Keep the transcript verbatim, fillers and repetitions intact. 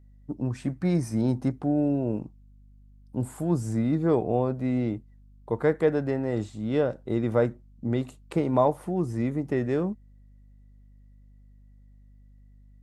um chipzinho, tipo um, um fusível, onde qualquer queda de energia, ele vai meio que queimar o fusível, entendeu?